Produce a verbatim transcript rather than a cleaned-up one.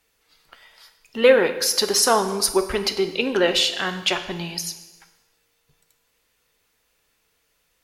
Lyrics to the songs were printed in English and Japanese.